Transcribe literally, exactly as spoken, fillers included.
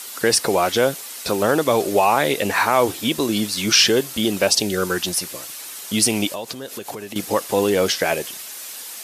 Chris Kawaja, to learn about why and how he believes you should be investing your emergency fund using the ultimate liquidity portfolio strategy.